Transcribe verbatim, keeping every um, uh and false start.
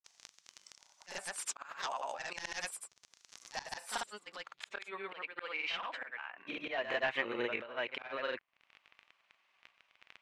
That's, wow, I mean, that's, that, that sounds like, like you were really, really sheltered then. Yeah, definitely, but like, I like,